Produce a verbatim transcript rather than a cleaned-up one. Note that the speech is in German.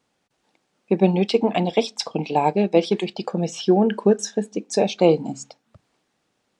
Wir benötigen eine Rechtsgrundlage, welche durch die Kommission kurzfristig zu erstellen ist.